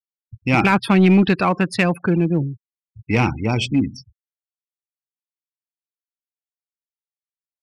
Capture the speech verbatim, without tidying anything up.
Ja. In plaats van je moet het altijd zelf kunnen doen. Ja, juist niet.